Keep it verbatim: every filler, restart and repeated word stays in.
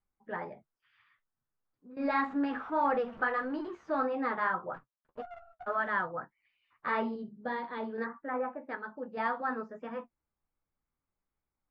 playa. Las mejores para mí son en Aragua, en Aragua. Ahí va- hay unas playas que se llama Cuyagua, no sé si has